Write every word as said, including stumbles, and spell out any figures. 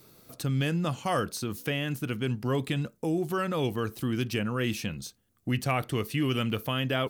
to mend the hearts of fans that have been broken over and over through the generations. We talked to a few of them to find out